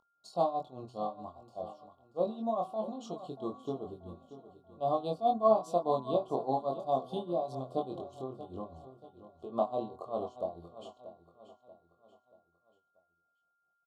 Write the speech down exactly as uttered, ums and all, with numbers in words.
ساعت اونجا معطل شد، ولی موفق نشد که دکتر رو ببینه. نهایتاً با عصبانیت و اوقات تلخی از مطب دکتر بیرون به محل کارش برگشت.